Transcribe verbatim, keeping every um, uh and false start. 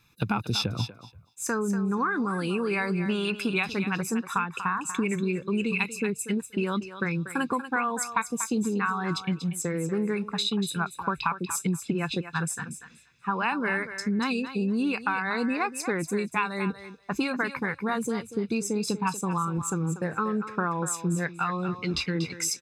about the show. So normally we are the Pediatric Medicine Podcast. We interview leading experts in the field to bring clinical pearls, practice-changing knowledge, and answer lingering questions about core topics in pediatric medicine. However, tonight we are the experts. We've gathered a few of our current resident producers to pass along some of their own pearls from their own intern experience.